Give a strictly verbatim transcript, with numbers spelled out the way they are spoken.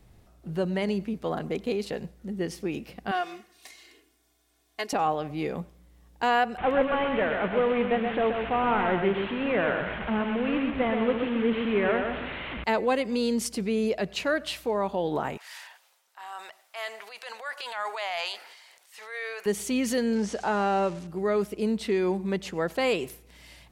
the many people on vacation this week, um, and to all of you. Um, a reminder of where we've been so far this year. Um, we've been looking this year at what it means to be a church for a whole life. Um, and we've been working our way through the seasons of growth into mature faith.